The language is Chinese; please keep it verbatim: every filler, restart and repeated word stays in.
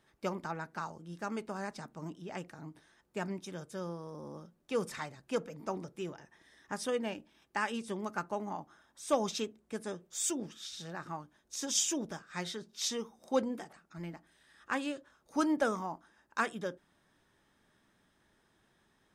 中昼六到二工要倒遐食饭，伊爱讲点即落做叫菜啦，叫便当就对啊。啊，所以呢，啊，以前我甲讲吼，素食叫做素食啦，吼，吃素的还是吃荤的啦，安尼啦。啊，伊荤的吼，啊，伊就